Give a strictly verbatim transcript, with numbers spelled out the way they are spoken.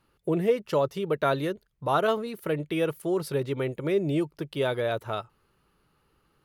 उन्हें चौथी बटालियन, बारहवीं फ़्रंटियर फ़ोर्स रेजिमेंट में नियुक्त किया गया था.